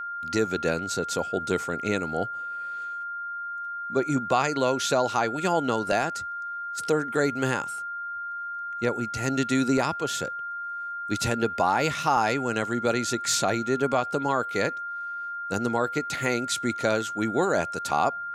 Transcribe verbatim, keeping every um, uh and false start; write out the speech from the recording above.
dividends. That's a whole different animal. But you buy low, sell high. We all know that. It's third grade math. Yet we tend to do the opposite. We tend to buy high when everybody's excited about the market. Then the market tanks because we were at the top.